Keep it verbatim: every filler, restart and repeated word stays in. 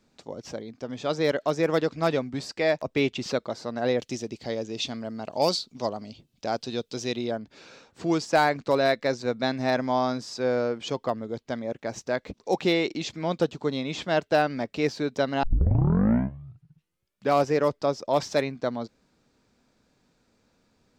volt szerintem, és azért, azért vagyok nagyon büszke a pécsi szakaszon elért tizedik helyezésemre, mert az valami. Tehát, hogy ott azért ilyen Fuglsangtól elkezdve Ben Hermans, sokan mögöttem érkeztek. Oké, okay, is mondhatjuk, hogy én ismertem, meg készültem rá, de azért ott az, az szerintem az